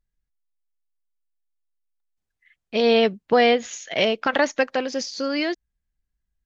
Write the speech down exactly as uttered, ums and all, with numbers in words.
Eh, pues eh, con respecto a los estudios,